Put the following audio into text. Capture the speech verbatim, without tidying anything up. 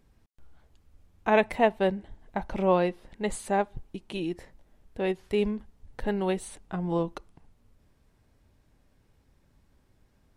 Ar y cefn ac roedd nesaf i gyd, doedd dim cynnwys amlwg.